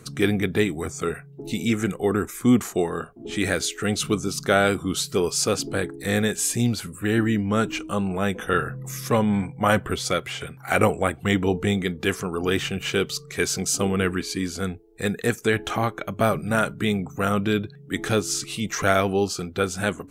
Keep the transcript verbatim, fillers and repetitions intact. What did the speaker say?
getting a date with her. He even ordered food for her. She has drinks with this guy who's still a suspect, and it seems very much unlike her from my perception. I don't like Mabel being in different relationships, kissing someone every season. And if they talk about not being grounded because he travels and doesn't have a